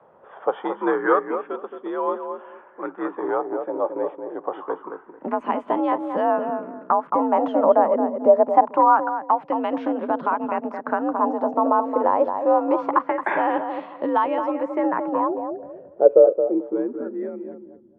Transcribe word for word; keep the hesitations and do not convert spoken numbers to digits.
verschiedene Hürden für das Virus und diese Hürden sind noch nicht überschritten. Das heißt dann jetzt, äh, auf den Menschen oder in der Rezeptor auf den Menschen übertragen werden zu können? Können Sie das nochmal vielleicht für mich als äh, Laie so ein bisschen erklären? Also Influenza-Viren